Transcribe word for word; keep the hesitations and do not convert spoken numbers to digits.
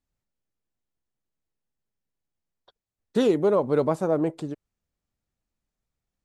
Sí, bueno, pero pasa también que yo,